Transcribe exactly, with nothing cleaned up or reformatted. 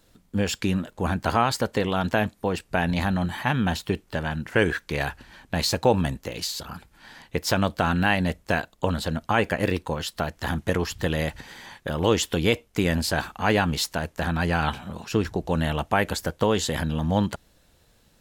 myöskin kun häntä haastatellaan tämän poispäin, niin hän on hämmästyttävän röyhkeä näissä kommenteissaan. Että sanotaan näin, että on sen aika erikoista, että hän perustelee loistojettiensä ajamista, että hän ajaa suihkukoneella paikasta toiseen, hänellä on monta